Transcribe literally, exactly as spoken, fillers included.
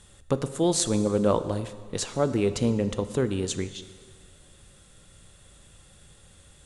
But the full swing of adult life is hardly attained until thirty is reached.